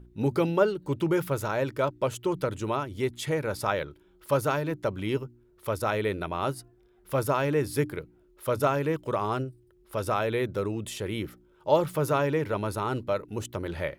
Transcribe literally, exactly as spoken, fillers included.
मुकम्मल कुतुब-ए-फ़ज़ाइल का पश्तो तर्जुमा ये छह रसाइल फ़ज़ाइल-ए-तब्लीग़, फ़ज़ाइल-ए-नमाज़, फ़ज़ाइल-ए-ज़िक्र, फ़ज़ाइल-ए-क़ुरआन, फ़ज़ाइल-ए-दरूद शरीफ़ और फ़ज़ाइल-ए-रमज़ान पर मुश्तमिल है।